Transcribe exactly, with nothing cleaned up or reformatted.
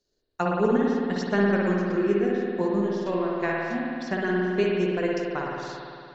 Algunes estan reconstruïdes o d'una sola casa se n'han fet diferents parts.